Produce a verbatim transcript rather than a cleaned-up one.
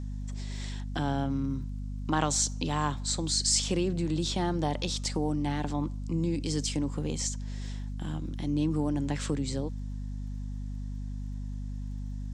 Um, maar als, ja, soms schreeuwt je lichaam daar echt gewoon naar van nu is het genoeg geweest. Um, en neem gewoon een dag voor jezelf.